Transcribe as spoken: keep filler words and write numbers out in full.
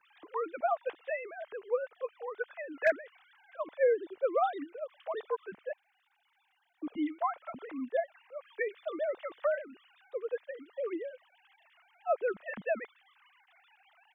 was about the same as it was before the pandemic, compared to the rise of twenty percent. The Markov Index of Base American firms over the same period of their pandemic.